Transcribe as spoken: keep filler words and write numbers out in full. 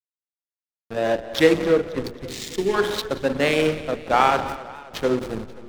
that Jacob is the source of the name of God's chosen